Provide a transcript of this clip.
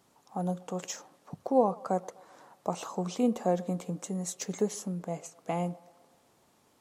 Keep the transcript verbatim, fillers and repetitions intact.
оногдуулж Фукуокад болох өвлийн тойргийн тэмцээнээс чөлөөлсөн байна.